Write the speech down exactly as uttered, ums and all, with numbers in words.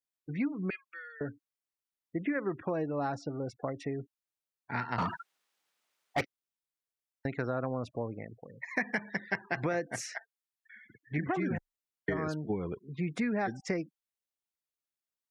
if you remember, did you ever play The Last of Us Part Two? Uh uh Because I don't want to spoil the game for you. But you do, have on, spoil it. you do have to take